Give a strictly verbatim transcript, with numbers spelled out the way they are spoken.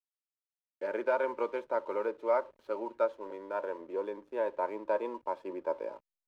Herritarren protesta koloretsuak, segurtasun indarren biolentzia eta agintarien pasibitatea.